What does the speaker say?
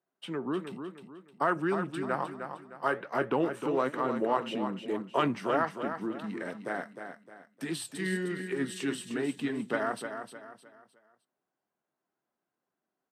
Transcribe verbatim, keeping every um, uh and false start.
a rookie. I really do not. I, I don't feel like I'm watching an undrafted rookie at that. This dude is just making basketball.